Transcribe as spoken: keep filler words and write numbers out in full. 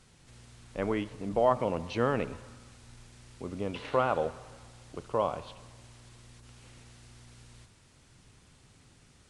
and we embark on a journey. We begin to travel with Christ.